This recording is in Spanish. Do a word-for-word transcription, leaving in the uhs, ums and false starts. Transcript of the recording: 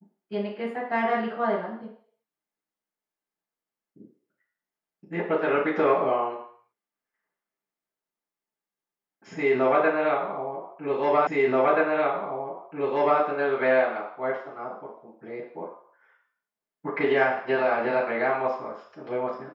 Tiene que sacar al hijo adelante. Sí, pero te repito, um, si lo va a tener, a- a- luego va, si lo va a tener, a- a- luego va a tener el bebé a la fuerza, nada más por cumplir, por, porque ya, ya la, ya la regamos, o este, lo hemos